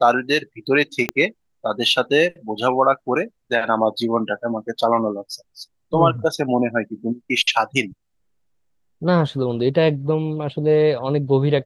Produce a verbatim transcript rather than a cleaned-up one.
তাদের ভিতরে থেকে তাদের সাথে বোঝাপড়া করে দেন আমার জীবনটাকে আমাকে চালানো লাগছে। তোমার হুম। কাছে মনে হয় কি তুমি কি স্বাধীন? না আসলে বন্ধু, এটা একদম আসলে অনেক গভীর